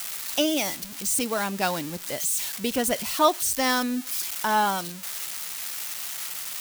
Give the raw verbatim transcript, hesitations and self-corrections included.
And you see where I'm going with this, because it helps them um,